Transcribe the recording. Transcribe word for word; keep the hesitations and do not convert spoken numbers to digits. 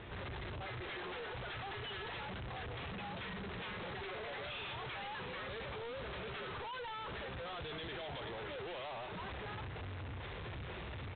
Ja, den nehme ich auch mal, glaube ich. Uah.